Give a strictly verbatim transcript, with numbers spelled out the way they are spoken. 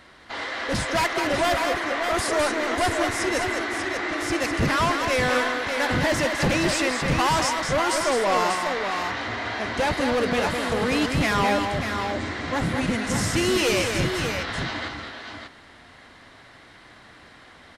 Distracting the referee. Ursula, referee, see the, see the count there. That hesitation cost Ursula. That definitely would have been a three count. Referee didn't see it.